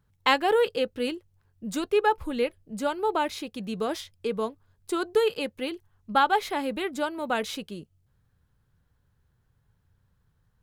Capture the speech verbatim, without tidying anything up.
এগারোই এপ্রিল জ্যোতিবা ফুলের জন্মবার্ষিকী দিবস এবং চোদ্দোই এপ্রিল বাবাসাহেবের জন্মবার্ষিকী।